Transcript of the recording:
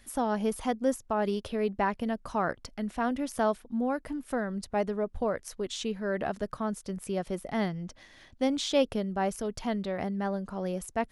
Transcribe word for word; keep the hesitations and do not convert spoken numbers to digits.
saw his headless body carried back in a cart and found herself more confirmed by the reports which she heard of the constancy of his end, than shaken by so tender and melancholy a spectacle.